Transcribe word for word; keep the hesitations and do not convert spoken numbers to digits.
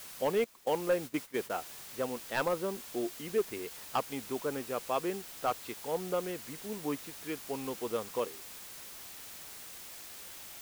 অনেক অনলাইন বিক্রেতা যেমন অ্যামাজন ও ইবেতে আপনি দোকানে যা পাবেন তার চেয়ে কম দামে বিপুল বৈচিত্র্যের পণ্য প্রদান করে।